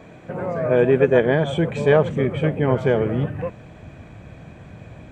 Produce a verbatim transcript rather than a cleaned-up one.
Euh, les vétérans, ceux qui servent, ceux qui ont servi.